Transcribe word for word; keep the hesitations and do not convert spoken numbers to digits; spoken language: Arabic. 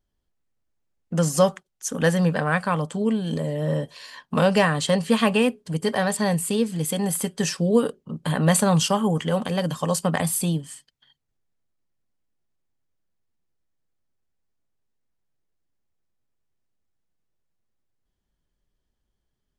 بالظبط. ولازم يبقى معاك على طول آه، مراجع، عشان في حاجات بتبقى مثلا سيف لسن الست شهور، مثلا شهر وتلاقيهم قال لك ده خلاص ما بقاش سيف.